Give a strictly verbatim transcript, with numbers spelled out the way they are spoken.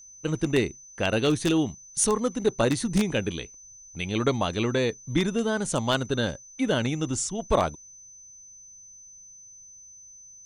ത്തിന്റെ കരകൗശലവും സ്വർണത്തിന്റെ പരിശുദ്ധിയും കണ്ടില്ലേ? നിങ്ങളുടെ മകളുടെ ബിരുദദാന സമ്മാനത്തിന് ഇത് അണിയുന്നത് സൂപ്പറാകും.